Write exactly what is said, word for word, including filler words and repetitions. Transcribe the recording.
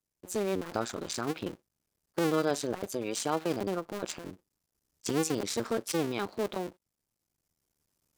自于拿到手的商品，更多的是来自于消费的那个过程，仅仅是和界面互动。